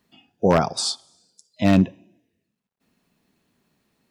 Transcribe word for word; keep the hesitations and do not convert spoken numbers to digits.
or else. And